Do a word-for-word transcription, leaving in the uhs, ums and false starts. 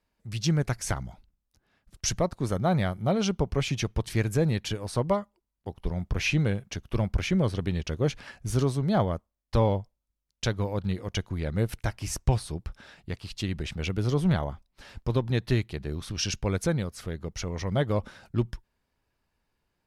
widzimy tak samo. W przypadku zadania należy poprosić o potwierdzenie, czy osoba, o którą prosimy, czy którą prosimy o zrobienie czegoś, zrozumiała to, czego od niej oczekujemy, w taki sposób, jaki chcielibyśmy, żeby zrozumiała. Podobnie ty, kiedy usłyszysz polecenie od swojego przełożonego lub